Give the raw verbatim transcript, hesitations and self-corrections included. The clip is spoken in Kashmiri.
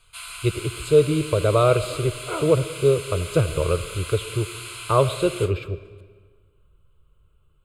ییٚتہِ اقتصٲدی پٲداوار صرف ژور ہتھ تہٕ پنژاہ ڈالر فی گز چھُ اوسط رُشوُک